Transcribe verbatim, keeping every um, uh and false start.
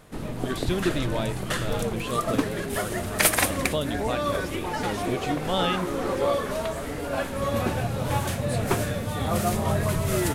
Your soon-to-be wife, uh, Michelle, played a big part in how fun your podcast is. So would you mind?